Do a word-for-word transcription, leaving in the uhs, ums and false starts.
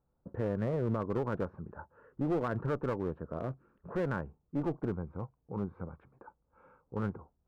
벤의 음악으로 가져왔습니다. 이 곡 안 틀었더라고요, 제가. When I, 이 곡 들으면서 오늘 주사 마칩니다. 오늘도